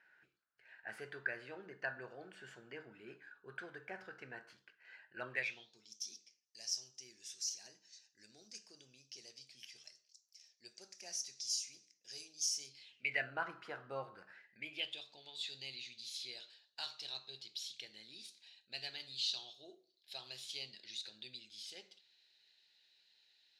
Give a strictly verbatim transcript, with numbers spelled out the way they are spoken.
À cette occasion, des tables rondes se sont déroulées autour de quatre thématiques: l'engagement politique, la santé et le social, le monde économique et la vie culturelle. Le podcast qui suit réunissait Mesdames Marie-Pierre Borde, médiateur conventionnel et judiciaire, art-thérapeute et psychanalyste, Madame Annie Chanreau, pharmacienne jusqu'en deux mille dix-sept,